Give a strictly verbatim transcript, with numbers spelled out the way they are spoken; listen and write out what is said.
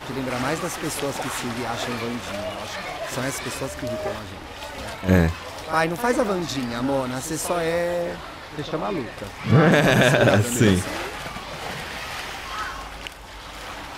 De lembrar mais das pessoas que se acham Wandinha. Eu acho que são essas pessoas que irritam a gente. É. Ai, não faz a Wandinha, Mona. Você só é... Você chama a Luca. Sim.